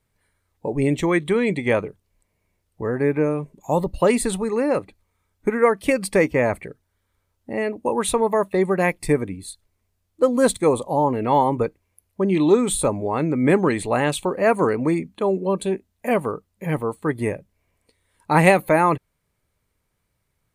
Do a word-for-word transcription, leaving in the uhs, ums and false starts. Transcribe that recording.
what we enjoyed doing together. Where did uh, all the places we lived? Who did our kids take after? And what were some of our favorite activities? The list goes on and on, but when you lose someone, the memories last forever, and we don't want to ever, ever forget. I have found